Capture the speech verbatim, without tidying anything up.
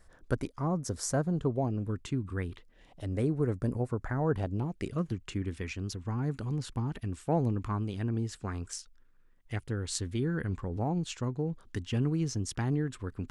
but the odds of seven to one were too great, and they would have been overpowered had not the other two divisions arrived on the spot and fallen upon the enemy's flanks. After a severe and prolonged struggle, the Genoese and Spaniards were completely